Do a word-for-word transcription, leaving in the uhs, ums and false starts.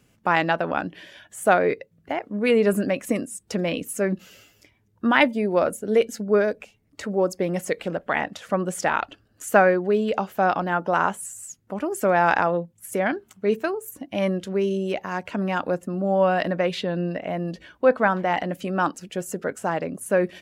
by another one. So that really doesn't make sense to me. So my view was, let's work towards being a circular brand from the start. So we offer on our glass bottles, or our, our serum refills, and we are coming out with more innovation and work around that in a few months, which is super exciting. So